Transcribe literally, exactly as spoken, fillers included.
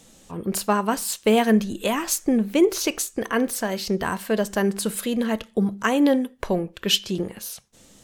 Und zwar, was wären die ersten winzigsten Anzeichen dafür, dass deine Zufriedenheit um einen Punkt gestiegen ist?